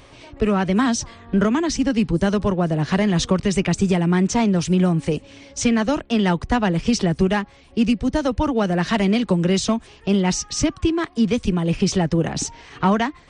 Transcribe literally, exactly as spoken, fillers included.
Pero además, Román ha sido diputado por Guadalajara en las Cortes de Castilla-La Mancha en dos mil once, senador en la octava legislatura y diputado por Guadalajara en el Congreso en las séptima y décima legislaturas. Ahora